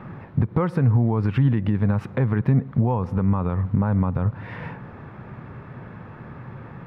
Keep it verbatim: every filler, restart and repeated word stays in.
The person who was really giving us everything was the mother, my mother.